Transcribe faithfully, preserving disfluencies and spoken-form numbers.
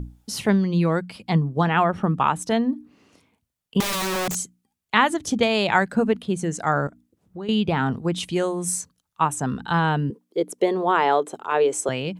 from New York and one hour from Boston. And as of today, our COVID cases are way down, which feels awesome. Um, it's been wild, obviously.